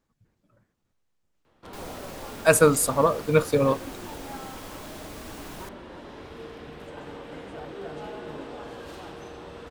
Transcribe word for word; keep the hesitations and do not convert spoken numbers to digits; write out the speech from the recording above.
اسد الصحراء، اديني اختيارات.